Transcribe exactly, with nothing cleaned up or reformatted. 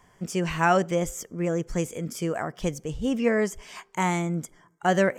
into how this really plays into our kids' behaviors and other